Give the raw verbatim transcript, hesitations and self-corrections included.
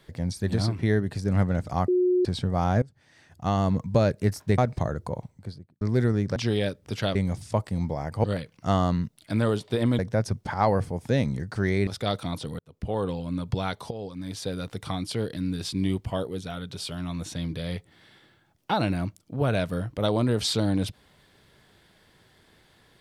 seconds. They yeah. disappear because they don't have enough oxygen to survive. Um, but it's the God particle because they're literally like at the trap being a fucking black hole. Right. Um, and there was the image like that's a powerful thing. You're creating a Scott concert with the portal and the black hole, and they said that the concert and this new part was out of CERN on the same day. I don't know, whatever. But I wonder if CERN is.